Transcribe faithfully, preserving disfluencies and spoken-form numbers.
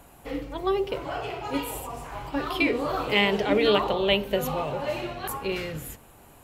I like it. It's quite cute, and I really like the length as well. It is